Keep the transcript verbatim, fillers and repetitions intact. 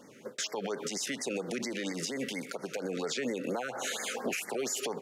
чтобы действительно выделили деньги и капитальные вложения на устройство